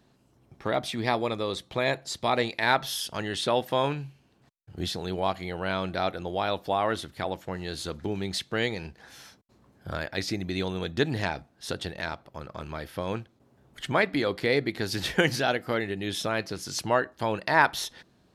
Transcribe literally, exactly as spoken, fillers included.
Perhaps you have one of those plant spotting apps on your cell phone. Recently walking around out in the wildflowers of California's uh, booming spring, and uh, I seem to be the only one who didn't have such an app on, on my phone, which might be okay because it turns out, according to new science, that the smartphone apps